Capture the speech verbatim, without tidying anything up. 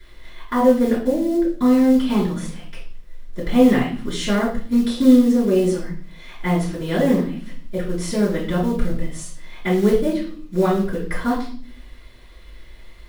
Out of an old iron candlestick, the penknife was sharp and keen as a razor. As for the other knife, it would serve a double purpose, and with it one could cut